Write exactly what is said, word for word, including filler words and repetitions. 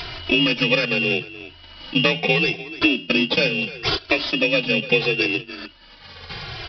U međuvremenu, dok oni tu pričaju, pa se događa u pozadini.